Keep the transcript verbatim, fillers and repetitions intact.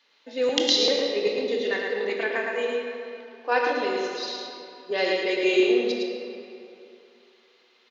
Viu um dia, peguei um dia de neve, porque eu mudei pra cá tem quatro meses. E aí peguei um dia.